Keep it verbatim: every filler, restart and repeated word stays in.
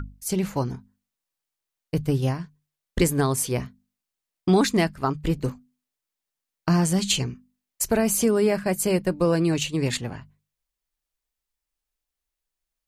с телефону. «Это я», — призналась я. «Можно я к вам приду?» «А зачем?» — спросила я, хотя это было не очень вежливо.